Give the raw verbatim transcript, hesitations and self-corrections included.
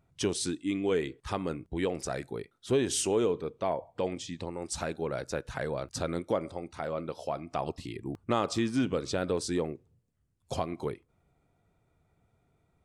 就是因为他们不用载轨，所以所有的道东西通通拆过来在台湾，才能贯通台湾的环岛铁路。那其实日本现在都是用宽轨，